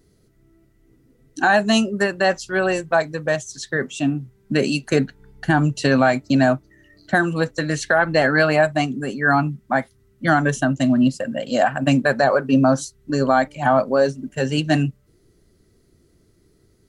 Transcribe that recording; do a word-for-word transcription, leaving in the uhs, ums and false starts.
I think that that's really like the best description that you could come to, like, you know, terms with to describe that. Really, I think that you're on, like, you're onto something when you said that. Yeah, I think that that would be mostly like how it was, because even